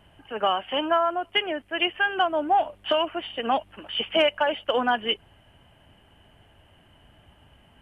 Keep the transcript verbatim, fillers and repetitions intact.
が仙川の地に移り住んだのも調布市のその市政開始と同じ